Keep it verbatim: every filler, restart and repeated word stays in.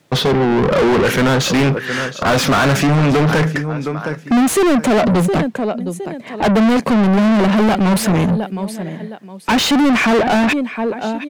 أول ألفين وعشرين عاش معانا فيهم دومتك. من سنة طلاق ضبطك قدمنا لكم من يوم لهلا موسمين عشرين حلقة